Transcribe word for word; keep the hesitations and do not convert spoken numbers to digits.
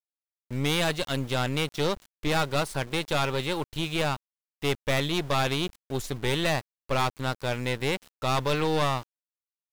में अज्ज अनजाने च भ्यागा साड्डे चार बजे उट्ठी गेआ ते पैह्ली बारी उस बेल्लै प्रार्थना करने दे काबल होआ।